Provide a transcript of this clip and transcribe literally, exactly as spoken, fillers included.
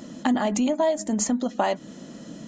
An idealized and simplified